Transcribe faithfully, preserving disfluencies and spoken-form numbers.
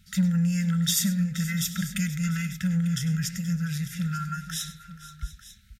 testimonien el seu interès per aquest dialecte amb molts investigadors i filòlegs.